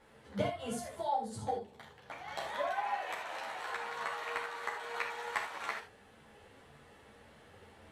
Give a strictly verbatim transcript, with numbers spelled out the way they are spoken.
That is false hope.